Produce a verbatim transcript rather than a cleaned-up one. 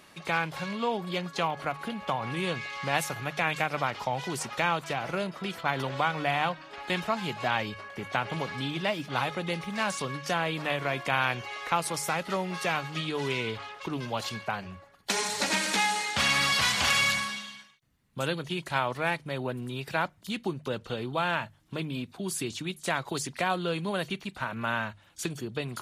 การทั้งโลกยังจ่อปรับขึ้นต่อเนื่องแม้สถานการณ์การระบาดของโควิด สิบเก้า จะเริ่มคลี่คลายลงบ้างแล้วเป็นเพราะเหตุใดติดตามทั้งหมดนี้และอีกหลายประเด็นที่น่าสนใจในรายการข่าวสดสายตรงจาก วี โอ เอ กรุงวอชิงตันมาเริ่มกันที่ข่าวแรกในวันนี้ครับญี่ปุ่นเปิดเผยว่าไม่มีผู้เสียชีวิตจากโควิด สิบเก้า เลยเมื่อวันอาทิตย์ที่ผ่านมาซึ่งถือเป็น